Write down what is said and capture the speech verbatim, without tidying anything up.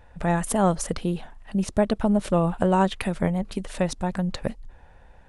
"By ourselves," said he, and he spread upon the floor a large cover and emptied the first bag into it.